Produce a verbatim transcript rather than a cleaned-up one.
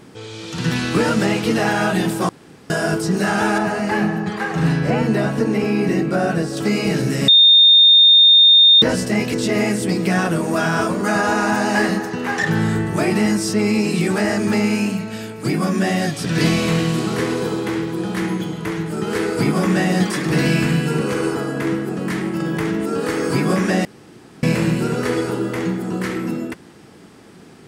We'll make it out and fall in love tonight. Ain't nothing needed but us feeling. Just take a chance, we got a wild ride. Wait and see, you and me, we were meant to be. We were meant to be. We were meant